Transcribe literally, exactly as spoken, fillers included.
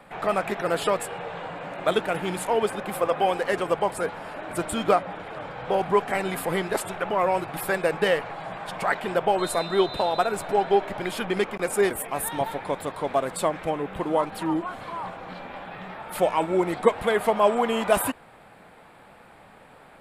corner kick on a shot. But look at him, he's always looking for the ball on the edge of the box. It's a Tuga. Ball broke kindly for him. Just took the ball around the defender there, striking the ball with some real power. But that is poor goalkeeping. He should be making the save. Asma for Kotoko, but the champion will put one through for Awuni. Good play from Awuni. That's it.